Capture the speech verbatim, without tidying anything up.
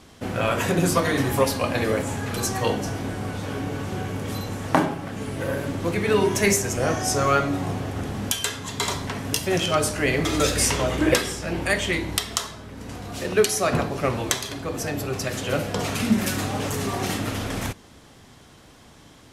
Uh, it's not going to give you frostbite anyway, just cold. Uh, we'll give you little tasters now. So um, the finished ice cream looks like this, and actually it looks like apple crumble. We've got the same sort of texture.